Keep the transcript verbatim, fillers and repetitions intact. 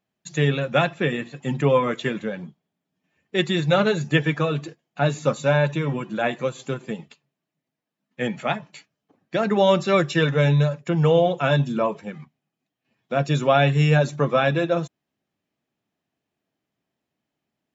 instill that faith into our children. It is not as difficult as society would like us to think. In fact, God wants our children to know and love Him. That is why He has provided us